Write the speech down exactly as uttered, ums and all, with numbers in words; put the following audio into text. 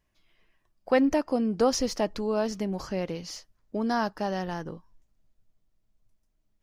Cuenta con dos estatuas de mujeres, una a cada lado.